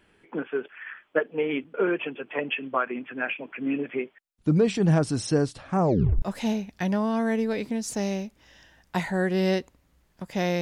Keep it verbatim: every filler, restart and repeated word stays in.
weaknesses that need urgent attention by the international community. The mission has assessed how... Okay, I know already what you're going to say. I heard it. Okay.